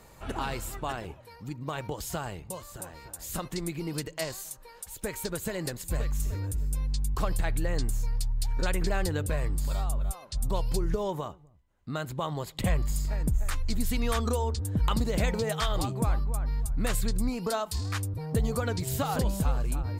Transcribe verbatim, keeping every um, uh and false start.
I spy with my boss eye. Something beginning with S. Specs, they were selling them specs. Contact lens, riding round in the Benz. Got pulled over, man's bum was tense. If you see me on road, I'm with the headway army. Mess with me, bruv, then you're gonna be sorry.